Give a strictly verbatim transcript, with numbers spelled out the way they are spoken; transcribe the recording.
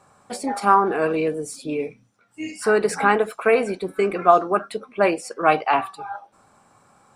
Just in town earlier this year, so it is kind of crazy to think about what took place right after.